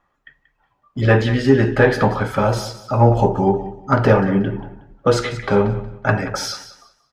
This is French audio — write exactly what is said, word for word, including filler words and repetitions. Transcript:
Il a divisé les textes en préface, avant-propos, interlude, post-scriptum, annexe.